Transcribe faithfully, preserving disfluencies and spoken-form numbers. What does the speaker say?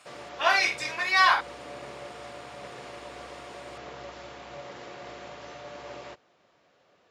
เฮ้ยจริงไหมเนี่ย